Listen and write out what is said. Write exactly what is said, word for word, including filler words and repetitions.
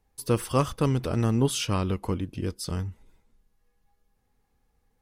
Der Frachter mit einer Nussschale kollidiert sein.